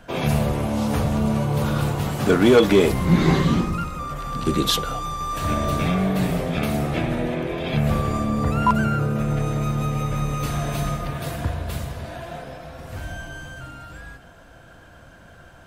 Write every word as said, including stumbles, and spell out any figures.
The real game begins now.